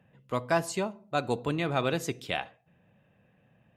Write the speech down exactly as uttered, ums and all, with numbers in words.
ପ୍ରକାଶ୍ୟ ବା ଗୋପନୀୟ ଭାବରେ ଶିକ୍ଷା ।